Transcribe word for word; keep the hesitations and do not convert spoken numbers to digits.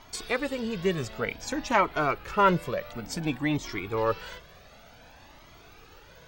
Everything he did is great. Search out uh, Conflict with Sidney Greenstreet, or